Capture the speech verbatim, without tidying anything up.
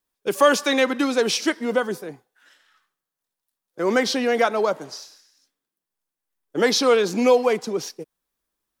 The first thing they would do is they would strip you of everything. They would make sure you ain't got no weapons. And make sure there's no way to escape.